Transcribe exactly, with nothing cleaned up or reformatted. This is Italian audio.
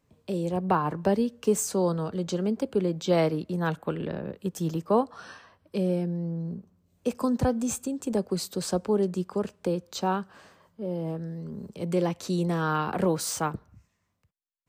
e i rabarbari, che sono leggermente più leggeri in alcol etilico ehm, e contraddistinti da questo sapore di corteccia ehm, e della china rossa.